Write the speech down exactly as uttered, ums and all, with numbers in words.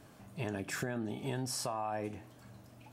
and I trim the inside